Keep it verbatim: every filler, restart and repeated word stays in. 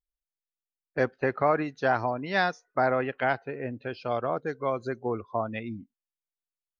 ابتکاری جهانی است برای قطع انتشارات گاز گلخانه‌ای